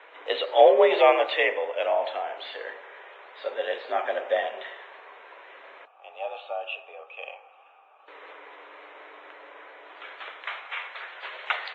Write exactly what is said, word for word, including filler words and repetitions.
is always on the table at all times here, so that it's not going to bend. And the other side should be okay.